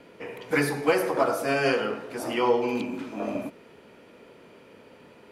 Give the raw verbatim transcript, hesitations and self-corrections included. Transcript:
presupuesto para hacer, qué sé yo, un, un